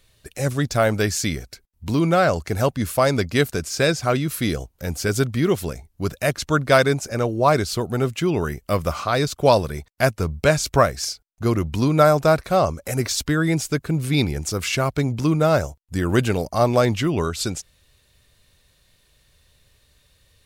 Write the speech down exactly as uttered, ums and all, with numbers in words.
every time they see it. Blue Nile can help you find the gift that says how you feel and says it beautifully, with expert guidance and a wide assortment of jewelry of the highest quality at the best price. Go to Blue Nile dot com and experience the convenience of shopping Blue Nile, the original online jeweler since